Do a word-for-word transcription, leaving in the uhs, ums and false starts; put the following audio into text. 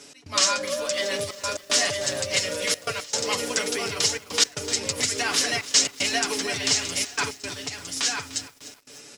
My hobby for and if you wanna put my foot up in your freak, stop and never really ever stop, really ever stop.